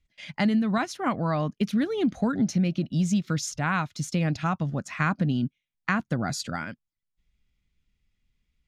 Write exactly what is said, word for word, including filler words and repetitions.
And in the restaurant world, it's really important to make it easy for staff to stay on top of what's happening at the restaurant.